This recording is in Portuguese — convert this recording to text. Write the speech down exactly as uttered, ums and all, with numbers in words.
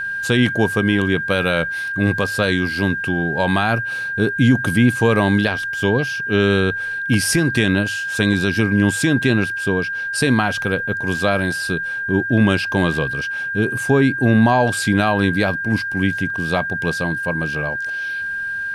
saí com a família para um passeio junto ao mar e o que vi foram milhares de pessoas e centenas, sem exagero nenhum, centenas de pessoas sem máscara a cruzarem-se umas com as outras. Foi um mau sinal enviado pelos políticos à população de forma geral.